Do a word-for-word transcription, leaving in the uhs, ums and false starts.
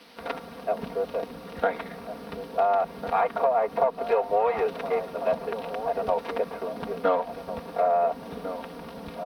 That was perfect. Thank you. Uh, I, call, I talked to Bill Moyers, gave him the message. I don't know if he got through. No. Uh, no.